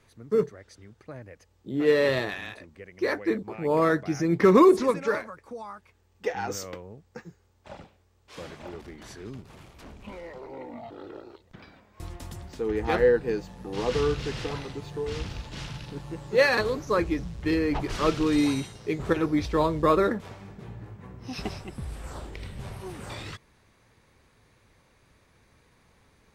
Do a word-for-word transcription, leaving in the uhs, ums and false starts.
Drax's new planet. Yeah, Captain Quark is in cahoots with Drax. Quark. Gasp. No, but it will be soon. So he hired yep. his brother to come and destroy us? Yeah, it looks like his big, ugly, incredibly strong brother.